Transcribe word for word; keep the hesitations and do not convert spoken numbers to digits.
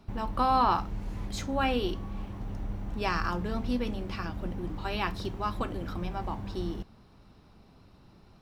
แล้วก็ช่วยอย่าเอาเรื่องพี่ไปนินทาคนอื่นเพราะอย่าคิดว่าคนอื่นเขาไม่มาบอกพี่